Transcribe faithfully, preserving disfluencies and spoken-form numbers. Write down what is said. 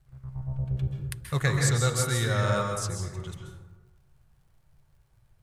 Okay, so that's the, uh, let's see, we can just